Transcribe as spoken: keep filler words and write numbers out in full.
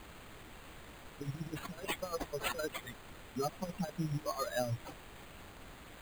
This is a search bar for searching, not for typing U R Ls.